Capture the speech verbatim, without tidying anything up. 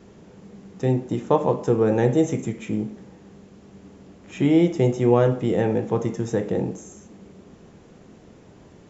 twenty fourth October nineteen sixty three three twenty one P M and forty two seconds